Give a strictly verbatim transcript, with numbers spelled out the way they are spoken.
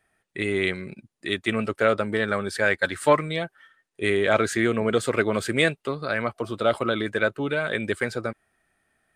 Eh, eh, tiene un doctorado también en la Universidad de California. Eh, ha recibido numerosos reconocimientos, además por su trabajo en la literatura, en defensa también